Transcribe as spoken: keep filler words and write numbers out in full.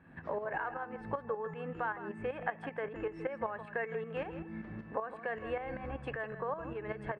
और अब हम इसको दो तीन पानी से अच्छी तरीके से वॉश कर लेंगे। वॉश कर लिया है मैंने चिकन को, ये मैंने